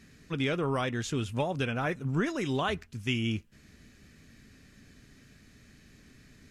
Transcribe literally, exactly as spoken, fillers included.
one of the other writers who was involved in it. I really liked the